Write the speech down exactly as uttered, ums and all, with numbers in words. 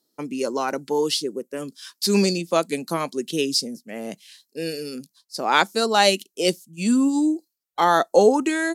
gonna be a lot of bullshit with them. Too many fucking complications, man. Mm-mm. So I feel like if you are older